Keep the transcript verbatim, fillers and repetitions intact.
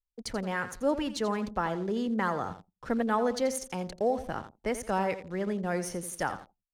To announce, we'll be joined by Lee Maller, criminologist and author. This guy really knows his stuff.